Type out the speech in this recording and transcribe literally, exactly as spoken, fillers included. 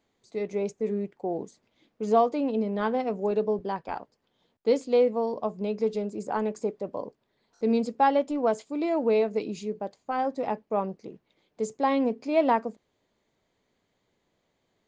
to address the root cause, resulting in another avoidable blackout. This level of negligence is unacceptable. The municipality was fully aware of the issue but failed to act promptly, displaying a clear lack of